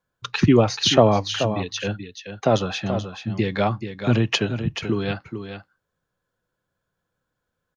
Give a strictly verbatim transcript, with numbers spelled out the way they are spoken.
Tkwiła strzała w grzbiecie, tarza się, tarza się biega, biega, ryczy, ryczy, pluje, pluje.